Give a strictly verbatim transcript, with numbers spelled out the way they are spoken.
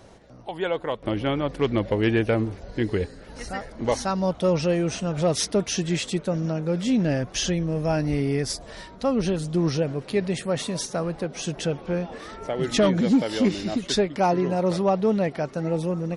O wielokrotność, no, no trudno powiedzieć, tam dziękuję. Sa- Bo... Samo to, że już na przykład sto trzydzieści ton na godzinę przyjmowanie jest, to już jest duże, bo kiedyś właśnie stały te przyczepy, cały ciągniki i czekali na rozładunek, a ten rozładunek